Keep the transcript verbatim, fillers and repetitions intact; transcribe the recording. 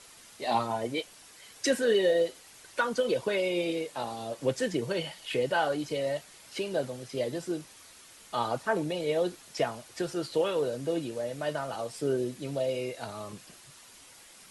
啊，也就是当中也会啊，我自己会学到一些新的东西啊，就是啊，它里面也有讲，就是所有人都以为麦当劳是因为啊